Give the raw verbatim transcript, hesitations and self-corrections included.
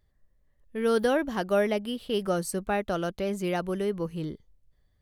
ৰদৰ ভাগৰ লাগি সেই গছজোপাৰ তলতে জিৰাবলৈ বহিল